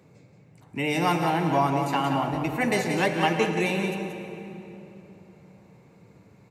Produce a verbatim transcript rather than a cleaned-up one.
నేను ఏదో అనుకున్నాను, బాగుంది, చాలా బాగుంది, different taste, like multi grain